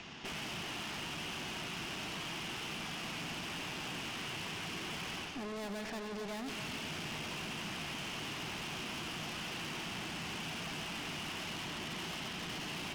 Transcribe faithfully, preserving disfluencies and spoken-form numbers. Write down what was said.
আমি আবার পানি দিলাম।